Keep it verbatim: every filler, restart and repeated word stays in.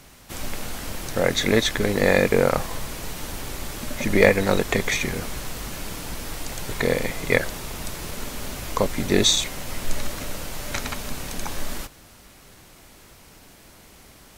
Alright, so let's go and add, uh, should we add another texture? Okay, yeah. Copy this.